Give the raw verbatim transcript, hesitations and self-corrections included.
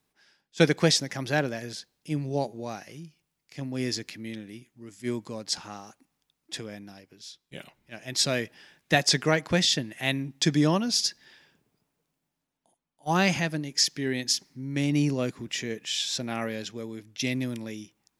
So the question that comes out of that is, in what way can we as a community reveal God's heart to our neighbours? Yeah. You know, and so that's a great question. And to be honest, I haven't experienced many local church scenarios where we've genuinely